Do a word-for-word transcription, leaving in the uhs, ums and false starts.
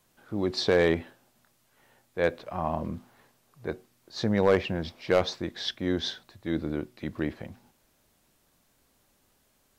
who would say that, um, that simulation is just the excuse to do the debriefing.